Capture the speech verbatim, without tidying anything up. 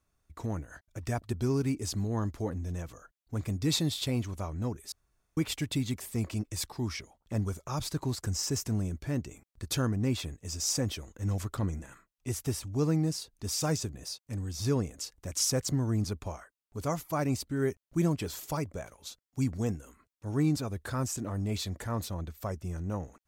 Corner, adaptability is more important than ever. When conditions change without notice, quick strategic thinking is crucial, and with obstacles consistently impending, determination is essential in overcoming them. It's this willingness, decisiveness, and resilience that sets Marines apart. With our fighting spirit, we don't just fight battles, we win them. Marines are the constant our nation counts on to fight the unknown.